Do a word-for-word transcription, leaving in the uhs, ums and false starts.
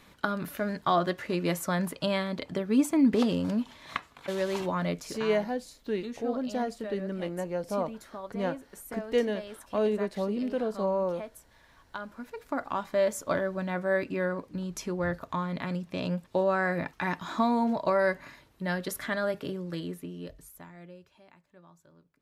um, from all the previous ones, and the reason being I really wanted to 같이 할 수도 있고 혼자 할 수도 있는 맥락이어서 그냥 그때는 어 이거 저 힘들어서 Um, perfect for office or whenever you need to work on anything, or at home, or you know, just kind of like a lazy Saturday kit. I could have also